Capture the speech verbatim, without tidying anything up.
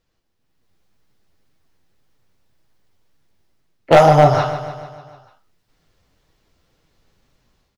ああ、